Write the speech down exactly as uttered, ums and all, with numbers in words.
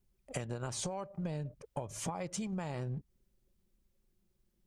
and an assortment of fighting men